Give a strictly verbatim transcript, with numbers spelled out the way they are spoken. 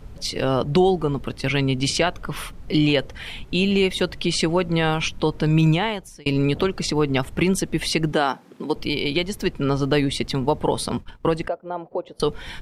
долго, на протяжении десятков лет? Или все-таки сегодня что-то меняется, или не только сегодня, а в принципе всегда? Вот я действительно задаюсь этим вопросом. Вроде как нам хочется